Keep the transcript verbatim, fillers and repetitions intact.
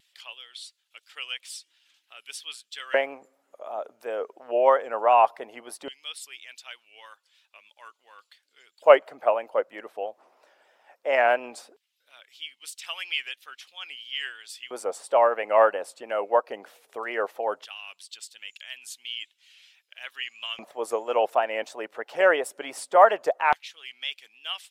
colors, acrylics. Uh, this was during uh, the war in Iraq, and he was doing mostly anti-war um, artwork. Quite compelling, quite beautiful. And uh, he was telling me that for twenty years he was a starving artist, you know, working three or four jobs just to make ends meet. Every month was a little financially precarious, but he started to actually make enough